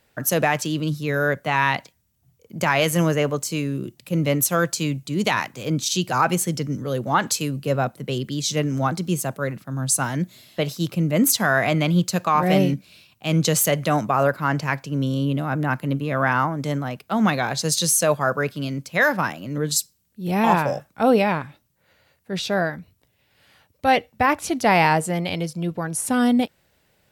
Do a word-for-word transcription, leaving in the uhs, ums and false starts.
It's so bad to even hear that Diazin was able to convince her to do that. And she obviously didn't really want to give up the baby. She didn't want to be separated from her son, but he convinced her. And then he took off right. and and just said, don't bother contacting me. You know, I'm not going to be around. And like, oh my gosh, that's just so heartbreaking and terrifying. And we're just yeah. awful. Oh yeah, for sure. But back to Diazin and his newborn son.